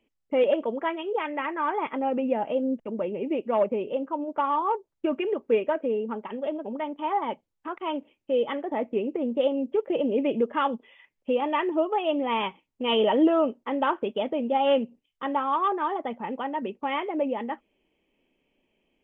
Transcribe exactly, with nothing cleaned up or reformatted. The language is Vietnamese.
Thì em cũng có nhắn cho anh đã nói là anh ơi bây giờ em chuẩn bị nghỉ việc rồi, thì em không có chưa kiếm được việc đó, thì hoàn cảnh của em nó cũng đang khá là khó khăn, thì anh có thể chuyển tiền cho em trước khi em nghỉ việc được không? Thì anh đã hứa với em là ngày lãnh lương anh đó sẽ trả tiền cho em. Anh đó nói là tài khoản của anh đã bị khóa nên bây giờ anh đó